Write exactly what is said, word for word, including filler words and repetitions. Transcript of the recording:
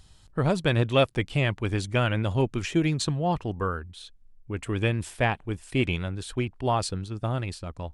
Her husband had left the camp with his gun in the hope of shooting some wattle birds, which were then fat with feeding on the sweet blossoms of the honeysuckle.